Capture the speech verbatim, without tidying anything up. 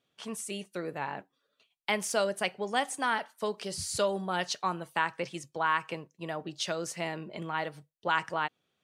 can see through that. And so it's like, well, let's not focus so much on the fact that he's Black and, you know, we chose him in light of Black lives.